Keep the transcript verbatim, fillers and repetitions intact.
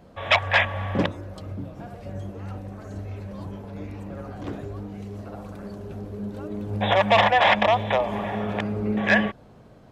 Sono pronto? Eh?